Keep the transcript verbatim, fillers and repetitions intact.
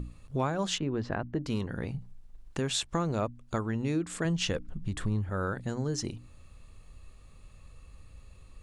While she was at the deanery, there sprung up a renewed friendship between her and Lizzie.